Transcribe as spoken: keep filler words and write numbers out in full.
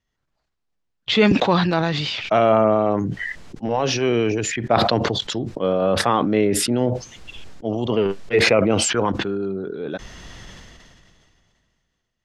Tu aimes quoi dans la vie? Euh, Moi, je, je suis partant pour tout. Euh, Enfin, mais sinon, on voudrait faire bien sûr un peu